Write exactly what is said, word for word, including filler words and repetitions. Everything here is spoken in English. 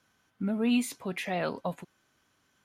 Marie's portrayal of